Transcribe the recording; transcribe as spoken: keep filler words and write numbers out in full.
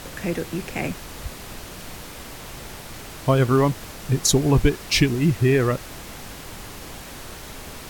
dot co dot U K. Hi everyone, it's all a bit chilly here at